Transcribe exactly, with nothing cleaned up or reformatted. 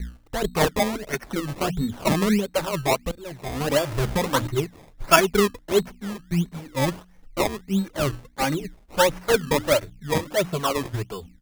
तर कॅटलाइन एक्सचेंजसाठी सामान्यतः वापरल्या जाणाऱ्या बफरमध्ये citrate H E P E F, M E F आणि फॉस्फेट बफर यांचा समावेश होतो.